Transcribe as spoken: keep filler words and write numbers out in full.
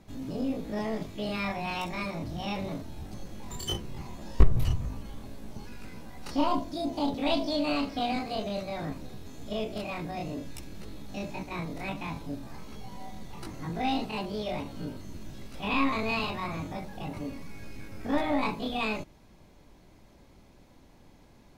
Digo quando espinhava já lá no terno. Sete twenty-nine kilo de bezoa. Eu que na boa. Eu tava na casa. A boa tá digo aqui. Grava na eva na costa aqui. Coro a tigra.